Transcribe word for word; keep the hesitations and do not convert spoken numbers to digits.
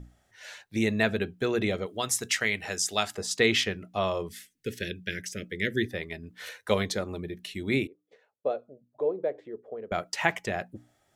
the inevitability of it once the train has left the station of the Fed backstopping everything and going to unlimited Q E. But going back to your point about tech debt,